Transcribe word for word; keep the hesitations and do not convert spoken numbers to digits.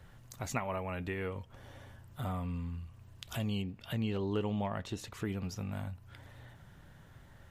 That's not what I want to do. Um, I need I need a little more artistic freedoms than that.